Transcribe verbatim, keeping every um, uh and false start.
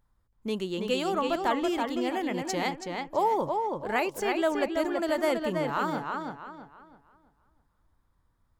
நீங்க எங்கேயோ ரொம்ப தள்ளி இருக்கீங்கன்னு நினைச்சேன். ஓ, ரைட் சைடுல உள்ள தெருமுனையில தான் இருக்கீங்களா?